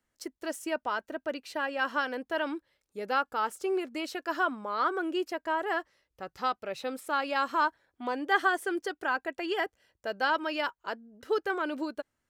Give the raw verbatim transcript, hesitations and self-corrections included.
चित्रस्य पात्रपरीक्षायाः अनन्तरं यदा कास्टिङ्ग् निर्देशकः माम् अङ्गीचकार, तथा प्रशंसायाः मन्दहासं च प्राकटयत् तदा मया अद्भुतम् अनुभूतम्।